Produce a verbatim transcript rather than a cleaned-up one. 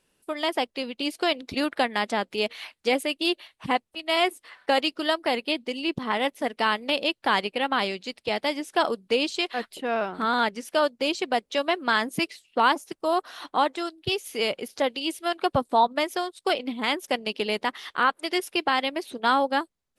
Mindfulness activities को include करना चाहती है। जैसे कि हैप्पीनेस करिकुलम करके दिल्ली भारत सरकार ने एक कार्यक्रम आयोजित किया था, जिसका उद्देश्य अच्छा। हाँ जिसका उद्देश्य बच्चों में मानसिक स्वास्थ्य को और जो उनकी स्टडीज में उनका परफॉर्मेंस है उसको इनहेंस करने के लिए था। आपने तो इसके बारे में सुना होगा।